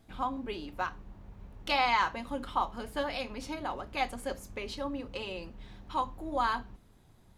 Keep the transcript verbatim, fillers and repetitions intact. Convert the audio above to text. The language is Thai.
ห้องบรีฟอะแกเป็นคนขอเพอร์เซอร์เองไม่ใช่เหรอว่าแกจะเสิร์ฟสเปเชียลมิลเองเพราะกลัว